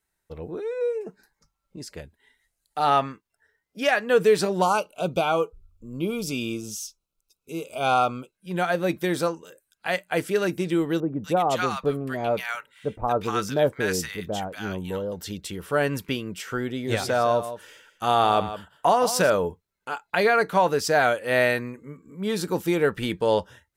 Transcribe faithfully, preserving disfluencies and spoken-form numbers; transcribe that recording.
little woo. He's good. Um, yeah, no, there's a lot about Newsies. Um, you know, I like, there's a, I, I feel like they do a really good really job, job of bringing, of bringing out, out the positive, the positive message, message about, about, you know, you know, loyalty to your friends, being true to yourself. Yeah. Um, um, also, also, I, I got to call this out, and musical theater people,